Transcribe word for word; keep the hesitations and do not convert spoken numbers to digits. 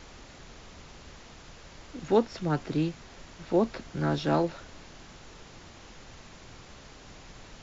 Вот смотри, вот нажал.